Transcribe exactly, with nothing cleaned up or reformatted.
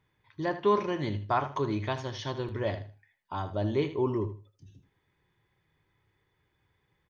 La torre nel parco di casa Chateaubriand, a Vallée-aux-Loups.